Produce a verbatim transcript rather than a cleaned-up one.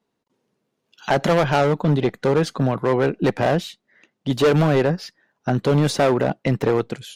Ha trabajado con directores como Robert Lepage, Guillermo Heras, Antonio Saura, entre otros.